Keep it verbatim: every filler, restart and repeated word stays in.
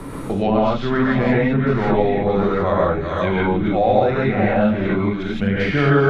wants to retain control of their party. They will do all they can to just make sure